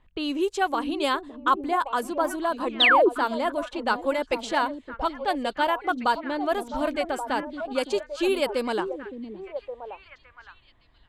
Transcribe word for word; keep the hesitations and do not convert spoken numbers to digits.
टीव्हीच्या वाहिन्या आपल्या आजूबाजूला घडणाऱ्या चांगल्या गोष्टी दाखवण्यापेक्षा फक्त नकारात्मक बातम्यांवरच भर देत असतात याची चीड येते मला.